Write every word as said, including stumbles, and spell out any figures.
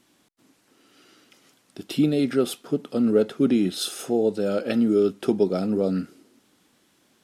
The teenagers put on red hoodies for their annual toboggan run.